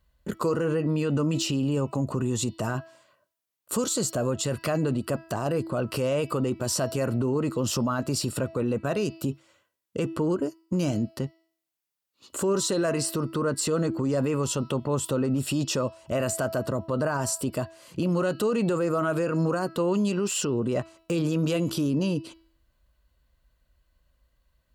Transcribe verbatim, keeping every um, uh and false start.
percorrere il mio domicilio con curiosità. Forse stavo cercando di captare qualche eco dei passati ardori consumatisi fra quelle pareti, eppure niente. Forse la ristrutturazione cui avevo sottoposto l'edificio era stata troppo drastica. I muratori dovevano aver murato ogni lussuria e gli imbianchini